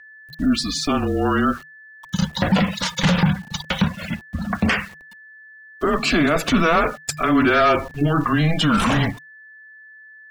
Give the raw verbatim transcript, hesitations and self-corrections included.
Here's the Sun Warrior. Okay, after that, I would add more greens or green